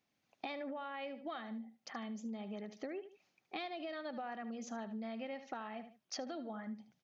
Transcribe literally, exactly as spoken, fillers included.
and y one times negative three. And again on the bottom, we still have negative five to the one